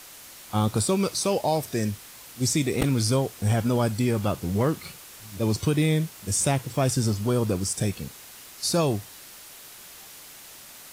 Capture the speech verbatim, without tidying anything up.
Because uh, so so often we see the end result and have no idea about the work that was put in, the sacrifices as well that was taken. So